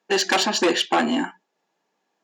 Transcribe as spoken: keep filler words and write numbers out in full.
escasas de España.